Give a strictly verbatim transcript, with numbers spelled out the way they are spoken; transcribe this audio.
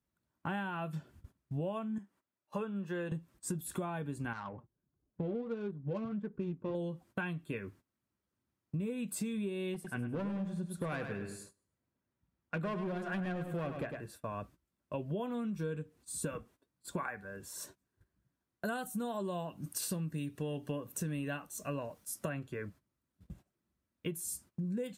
I have one hundred subscribers now. For all those one hundred people, thank you. Nearly two years and one hundred subscribers. I gotta be honest, I never thought I'd get this far. A one hundred subscribers. That's not a lot to some people, but to me that's a lot. Thank you. It's literally